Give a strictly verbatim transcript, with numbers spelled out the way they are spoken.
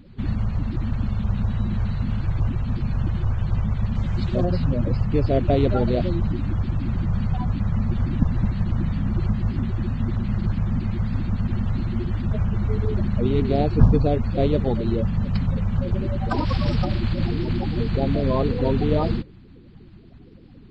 इसके साथ tie up हो गया। और ये गैस इसके साथ टाई अप हो गई है। हमने वॉल्व खोल दिया।